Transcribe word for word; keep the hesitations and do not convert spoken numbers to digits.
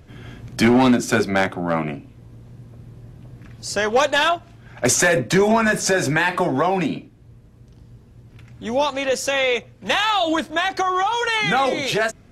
Do one that says macaroni. Say what now? I said do one that says macaroni. You want me to say now with macaroni? No, just...